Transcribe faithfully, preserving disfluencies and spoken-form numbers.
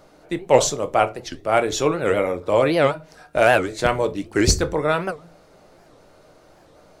possono partecipare solo nell'oratoria, eh, diciamo, di questo programma.